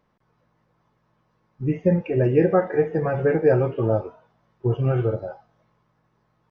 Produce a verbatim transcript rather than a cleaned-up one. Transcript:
Dicen que la hierba crece más verde al otro lado, pues no es verdad.